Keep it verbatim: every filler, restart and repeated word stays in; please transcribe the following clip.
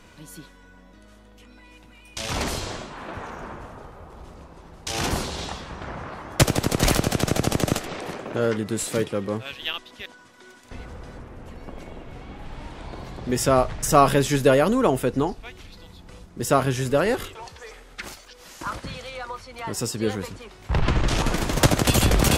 I see. Là, les deux se fight là-bas. Euh, y a un piquet. Mais ça, ça reste juste derrière nous là en fait, non? Mais ça reste juste derrière? Ah, ça c'est bien joué ça.